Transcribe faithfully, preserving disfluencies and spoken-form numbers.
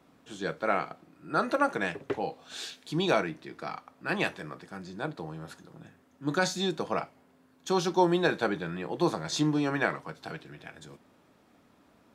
一つやったらなんとなくねこう気味が悪いっていうか何やってんのって感じになると思いますけどもね。昔で言うとほら朝食をみんなで食べてるのにお父さんが新聞読みながらこうやって食べてるみたいな状態。